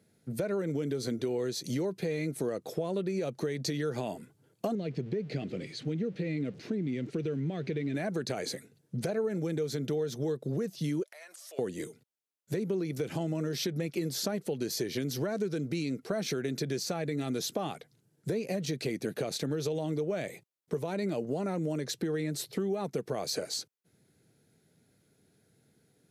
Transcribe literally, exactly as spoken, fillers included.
Veteran Windows and Doors, you're paying for a quality upgrade to your home. Unlike the big companies, when you're paying a premium for their marketing and advertising, Veteran Windows and Doors work with you and for you. They believe that homeowners should make insightful decisions rather than being pressured into deciding on the spot. They educate their customers along the way, providing a one-on-one experience throughout the process.